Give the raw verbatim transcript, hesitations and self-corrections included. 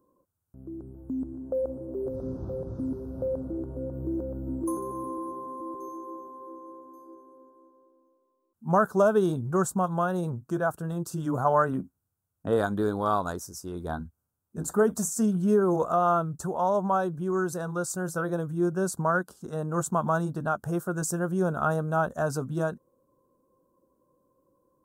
Mark Levy, Norsemont Mining, good afternoon to you. How are you? Hey, I'm doing well. Nice to see you again. It's great to see you. Um, to all of my viewers and listeners that are going to view this, Mark and Norsemont Mining did not pay for this interview, and I am not, as of yet,